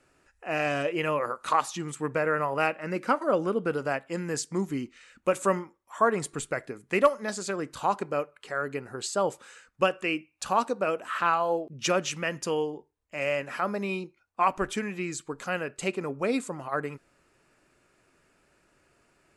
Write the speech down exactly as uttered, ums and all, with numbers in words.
Uh, you know, her costumes were better and all that. And they cover a little bit of that in this movie. But from Harding's perspective, they don't necessarily talk about Kerrigan herself, but they talk about how judgmental and how many opportunities were kind of taken away from Harding.